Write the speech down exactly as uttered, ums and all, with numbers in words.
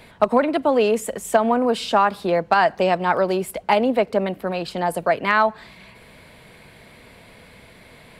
According to police, someone was shot here, but they have not released any victim information as of right now.